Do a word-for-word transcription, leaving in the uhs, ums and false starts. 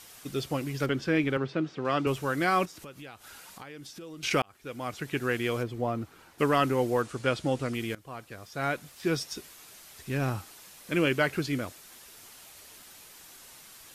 at this point, because I've been saying it ever since the Rondos were announced. But yeah, I am still in shock that Monster Kid Radio has won the Rondo Award for Best Multimedia Podcast. That just, yeah. Anyway, back to his email.